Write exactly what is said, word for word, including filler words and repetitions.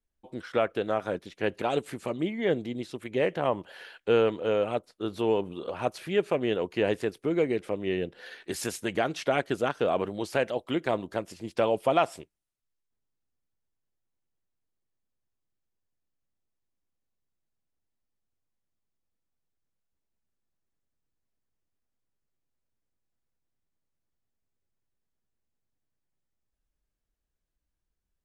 Schlag der Nachhaltigkeit, gerade für Familien, die nicht so viel Geld haben, ähm, äh, hat so Hartz vier Familien, okay, heißt jetzt Bürgergeldfamilien, ist das eine ganz starke Sache, aber du musst halt auch Glück haben, du kannst dich nicht darauf verlassen.